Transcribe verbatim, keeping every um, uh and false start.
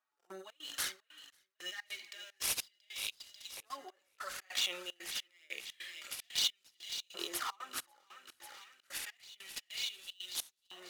weight that it does today. You know what perfection means today. Perfection today is harmful. Perfection today means